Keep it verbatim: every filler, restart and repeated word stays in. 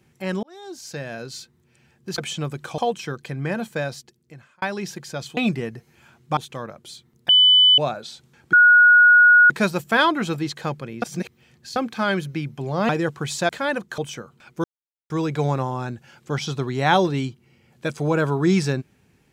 And Liz says this description of the culture can manifest in highly successful ended by startups. Was because the founders of these companies sometimes be blind by their perception kind of culture versus what's really going on versus the reality that for whatever reason